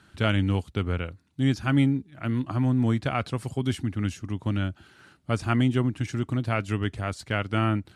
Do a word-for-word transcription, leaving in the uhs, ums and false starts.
در این نقطه بره. می‌بینید همین همون محیط اطراف خودش میتونه شروع کنه و از همه اینجا میتونه شروع کنه تجربه کسب کردن